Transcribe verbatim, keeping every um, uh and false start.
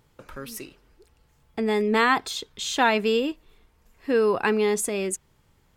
Percy. And then Matt Shivey, who I'm going to say is